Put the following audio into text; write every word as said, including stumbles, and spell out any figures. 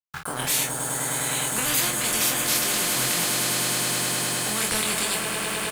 Класс. Глаза пятьдесят четыре года. Маргарита не